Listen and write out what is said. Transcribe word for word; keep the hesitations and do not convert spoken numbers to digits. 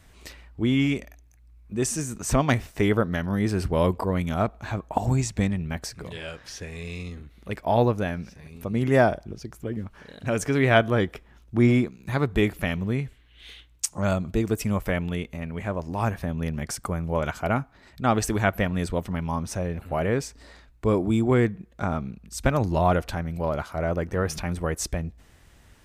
We, this is some of my favorite memories as well growing up have always been in Mexico. Yep, same. Like all of them. Same. Familia, los extraño. Yeah. No, it's because we had like, we have a big family, um, big Latino family, and we have a lot of family in Mexico and Guadalajara. And obviously we have family as well from my mom's side in Juarez. But we would um, spend a lot of time in Guadalajara. Like there was times where I'd spend